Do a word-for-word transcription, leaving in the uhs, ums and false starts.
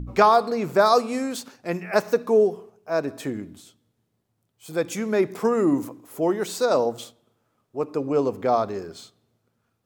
godly values and ethical attitudes, so that you may prove for yourselves what the will of God is.